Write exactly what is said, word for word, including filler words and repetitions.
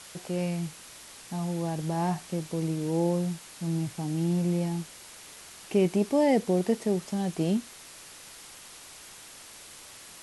que a jugar básquet, voleibol, con mi familia. ¿Qué tipo de deportes te gustan a ti?